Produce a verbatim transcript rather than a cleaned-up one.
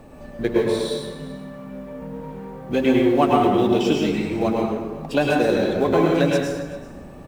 Because when you want to do the Shuddhi, you want to cleanse their lives. What are you cleansing?